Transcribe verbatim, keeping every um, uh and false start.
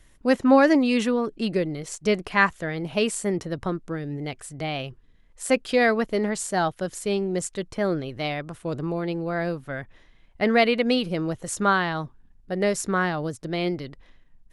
With more than usual eagerness did Catherine hasten to the pump room the next day, secure within herself of seeing Mister Tilney there before the morning were over, and ready to meet him with a smile. But no smile was demanded.